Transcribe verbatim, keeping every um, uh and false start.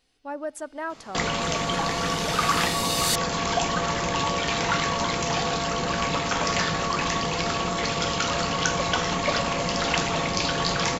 Why, what's up now, Tom?